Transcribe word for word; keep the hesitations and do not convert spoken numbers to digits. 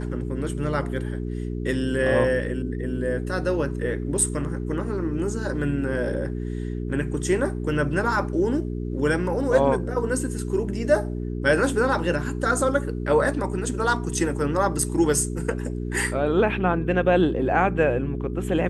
احنا ما كناش بنلعب غيرها. ال اه. ال ال بتاع دوت آه، بص، كنا كنا احنا لما بنزهق من آه، من الكوتشينه كنا بنلعب اونو. ولما اونو ادمت اه. بقى ونزلت سكرو جديده ما بقيناش بنلعب غيرها. حتى عايز اقول لك اوقات ما كناش بنلعب كوتشينه، كنا بنلعب بسكرو بس. لا احنا عندنا بقى ال- القعده المقدسه اللي هي